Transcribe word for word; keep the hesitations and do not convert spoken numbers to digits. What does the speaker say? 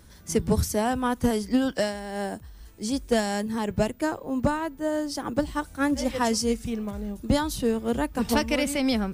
سي بور سا معناتها جيت نهار بركه ومن بعد بالحق عندي حاجات فيلم معناها بيان سور راك تفكر اساميهم